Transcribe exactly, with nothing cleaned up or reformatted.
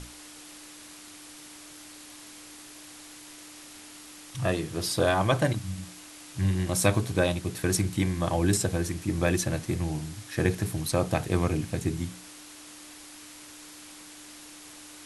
ايوه بس عامة يعني. امم بس انا كنت ده يعني كنت في ريسنج تيم او لسه في ريسنج تيم بقالي سنتين، وشاركت في المسابقة بتاعت ايفر اللي فاتت دي.